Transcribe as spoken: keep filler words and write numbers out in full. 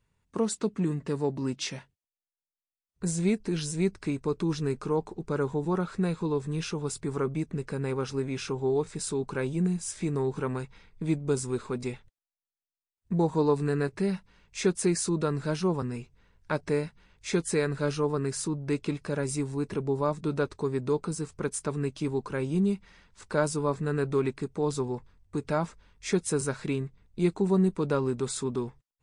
Просто плюньте в обличчя. Звідти ж звідки й потужний крок у переговорах найголовнішого співробітника найважливішого офісу України з фіно-уграми від безвиході. Бо головне не те, що цей суд ангажований, а те, що цей ангажований суд декілька разів витребував додаткові докази в представників Україні, вказував на недоліки позову, питав, що це за хрінь, яку вони подали до суду.